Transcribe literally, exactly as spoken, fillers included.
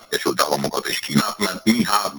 és utálamokat is kínált, mert mi három